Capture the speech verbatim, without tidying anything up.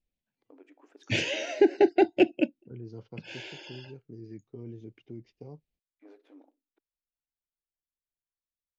Ah bah, du coup, faites ce que vous voulez. Les infrastructures, tu veux dire, les écoles, les hôpitaux, et cetera. Exactement.